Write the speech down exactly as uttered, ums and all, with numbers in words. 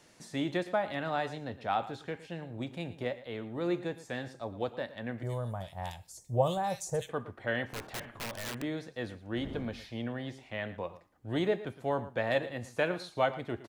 See, just by analyzing the job description, we can get a really good sense of what the interviewer might ask. One last tip for preparing for technical interviews is read the machinery's handbook. Read it before bed instead of swiping through